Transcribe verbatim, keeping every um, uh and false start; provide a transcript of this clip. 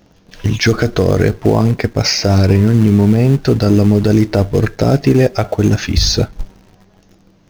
Il giocatore può anche passare in ogni momento dalla modalità portatile a quella fissa.